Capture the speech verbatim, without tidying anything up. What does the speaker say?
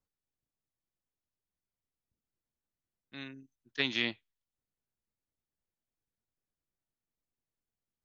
Hum, entendi.